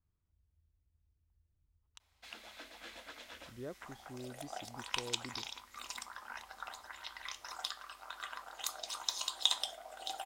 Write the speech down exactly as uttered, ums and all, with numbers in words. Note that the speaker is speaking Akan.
Dua kusuu bi si bepɔw bi do.